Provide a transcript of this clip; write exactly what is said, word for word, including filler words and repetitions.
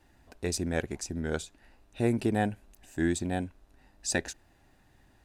Esimerkiksi myös henkinen, fyysinen, seksuaalinen